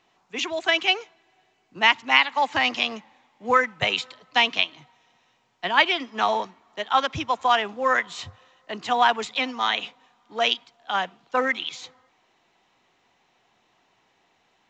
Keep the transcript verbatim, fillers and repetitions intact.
Visual thinking, mathematical thinking, word-based thinking. And I didn't know that other people thought in words until I was in my late uh, thirties.